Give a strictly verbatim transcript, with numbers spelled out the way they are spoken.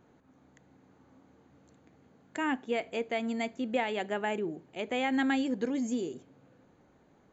как я это не на тебя я говорю это я на моих друзей